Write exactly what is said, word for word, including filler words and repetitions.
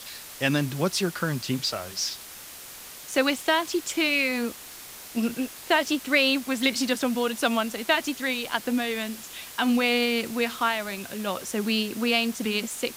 And then what's your current team size? So we're thirty-two, thirty-three was literally just onboarded someone. So thirty-three at the moment, and we're we're hiring a lot. So we, we aim to be at six